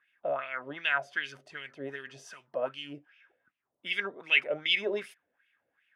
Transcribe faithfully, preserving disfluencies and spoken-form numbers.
uh, remasters of two and three. They were just so buggy. Even, like, immediately